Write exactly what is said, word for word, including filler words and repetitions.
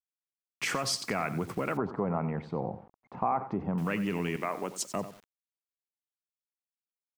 Trust God with whatever's going on in your soul. Talk to him regularly about what's up